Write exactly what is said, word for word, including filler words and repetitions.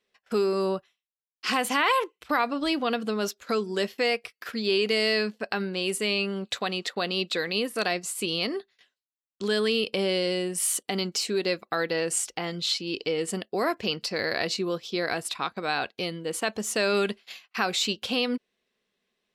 who has had probably one of the most prolific, creative, amazing twenty twenty journeys that I've seen. Lily is an intuitive artist, and she is an aura painter, as you will hear us talk about in this episode, how she came